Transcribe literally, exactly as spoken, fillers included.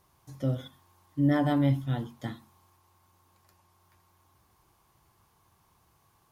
Pastor, nada me falta.